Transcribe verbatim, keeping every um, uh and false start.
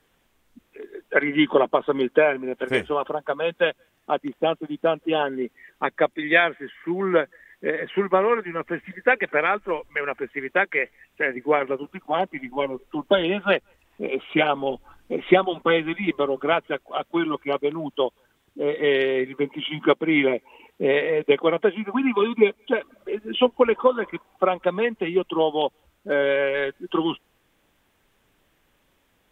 ridicola, passami il termine, perché sì. insomma francamente a distanza di tanti anni accapigliarsi sul, eh, sul valore di una festività che peraltro è una festività che cioè, riguarda tutti quanti, riguarda tutto il paese, eh, siamo, eh, siamo un paese libero grazie a, a quello che è avvenuto eh, eh, il venticinque aprile eh, del quarantacinque, quindi voglio dire, cioè, sono quelle cose che francamente io trovo, eh, trovo